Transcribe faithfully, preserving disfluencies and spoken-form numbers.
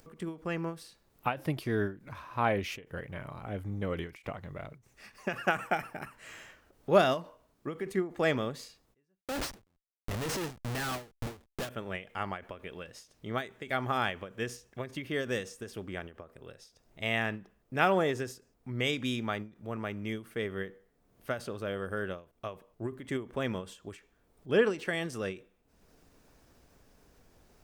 to Plamos? I think you're high as shit right now. I have no idea what you're talking about. Well, Ruka to Plamos is and this is now definitely on my bucket list. You might think I'm high, but this once you hear this, this will be on your bucket list. And not only is this maybe my one of my new favorite festivals I ever heard of, of Ruka to Plamos, which literally translate